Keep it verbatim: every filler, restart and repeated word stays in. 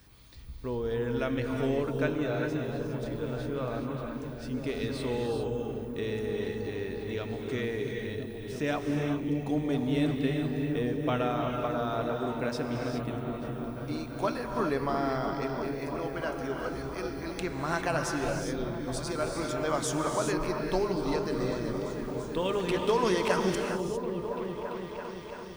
proveer la mejor calidad de servicio posible a los ciudadanos sin que eso, eh, eh, digamos que sea un inconveniente eh, para, para la burocracia misma que tiene. ¿Y cuál es el problema en, en lo operativo? ¿Cuál es el, el que más acaracida? No sé si era la recolección de basura. ¿Cuál es el que todos los días tenemos? Todos los días, que todos los días hay que ajustar.